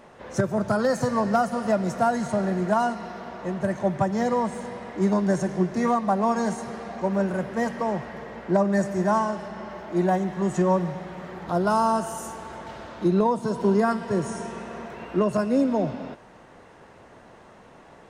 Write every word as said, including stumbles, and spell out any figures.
Se fortalecen los lazos de amistad y solidaridad entre compañeros y donde se cultivan valores como el respeto, la honestidad y la inclusión. A las y los estudiantes los animo